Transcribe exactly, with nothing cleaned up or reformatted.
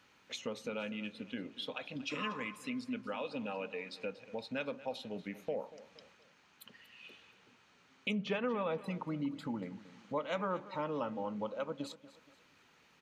extras that I needed to do. So I can generate things in the browser nowadays that was never possible before. In general, I think we need tooling. Whatever panel I'm on, whatever display